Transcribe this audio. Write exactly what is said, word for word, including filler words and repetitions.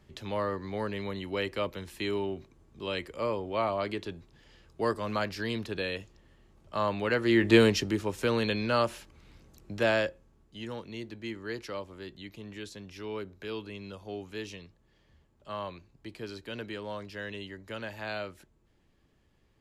Tomorrow morning when you wake up and feel like, oh, wow, I get to work on my dream today. Um, whatever you're doing should be fulfilling enough that you don't need to be rich off of it. You can just enjoy building the whole vision, um, because it's going to be a long journey. You're going to have